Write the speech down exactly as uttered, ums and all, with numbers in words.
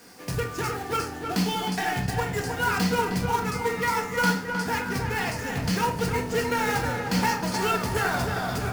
Don't forget your name. Have a good time.